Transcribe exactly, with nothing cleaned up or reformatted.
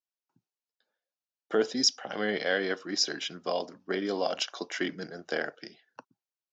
Perthes' primary area of research involved radiological treatment and therapy.